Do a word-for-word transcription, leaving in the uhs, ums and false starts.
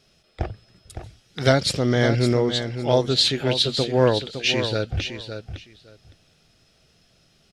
That's the man That's who knows, who knows all the secrets, all the of, the secrets of the world, she said. She said. She said.